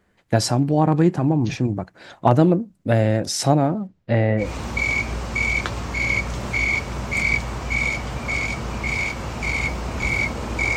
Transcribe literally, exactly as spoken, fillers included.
Ya sen bu arabayı, tamam mı? Şimdi bak. Adamın e, sana e,